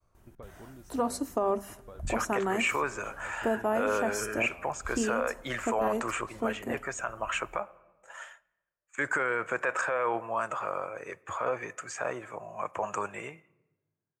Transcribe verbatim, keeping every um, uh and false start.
Dros y ffordd, gwasanaeth, byddai'r rhestr je pense que ça, ils vont toujours imaginer que ça ne marche pas. Vu que peut-être au moindre épreuve et tout ça, ils vont abandonner.